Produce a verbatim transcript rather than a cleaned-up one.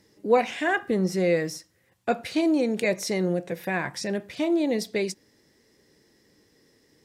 what happens is opinion gets in with the facts, and opinion is based